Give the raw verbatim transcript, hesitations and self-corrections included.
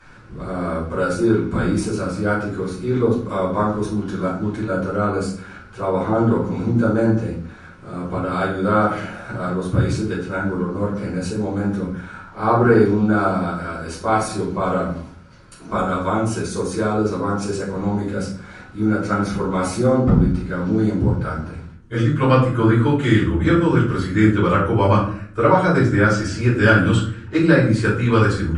uh, Brasil, países asiáticos y los uh, bancos multilaterales trabajando conjuntamente uh, para ayudar a los países del Triángulo Norte en ese momento, abre un uh, espacio para, para avances sociales, avances económicos y una transformación política muy importante. El diplomático dijo que el gobierno del presidente Barack Obama trabaja desde hace siete años en la iniciativa de seguridad